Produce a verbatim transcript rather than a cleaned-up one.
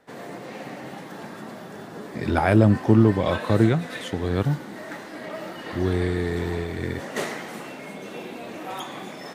العالم كله بقى قرية صغيرة و